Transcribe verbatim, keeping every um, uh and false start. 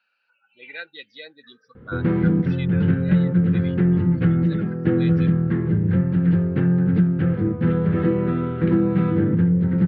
Le grandi aziende di informatica possiedono migliaia di brevetti che utilizzano per proteggere